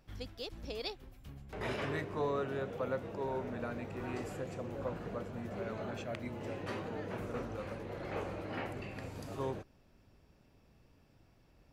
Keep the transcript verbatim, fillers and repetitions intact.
विक्की फेरे। रिक और पलक को मिलाने के लिए इससे अच्छा मौका उसके पास नहीं था, वरना शादी हो जाती तो तो